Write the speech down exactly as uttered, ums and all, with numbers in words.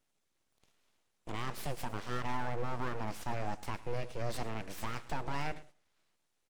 In absence of a hot air removal, I'm going to show you a technique using an X-Acto blade.